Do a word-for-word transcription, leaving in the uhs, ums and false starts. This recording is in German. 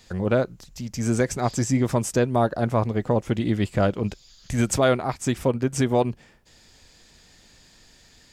oder? Die, diese sechsundachtzig Siege von Stenmark, einfach ein Rekord für die Ewigkeit. Und diese zweiundachtzig von Lindsey Vonn,